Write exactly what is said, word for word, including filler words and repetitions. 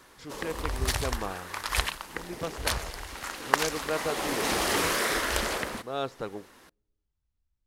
su sette che non si ammala, non mi bastava, non ero grata a Dio, basta con